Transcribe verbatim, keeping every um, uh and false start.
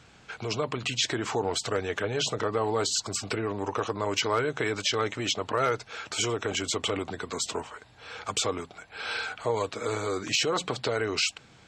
Нужна политическая реформа в стране. Конечно, когда власть сконцентрирована в руках одного человека, и этот человек вечно правит, то все заканчивается абсолютной катастрофой. Абсолютной. Вот. Еще раз повторю, что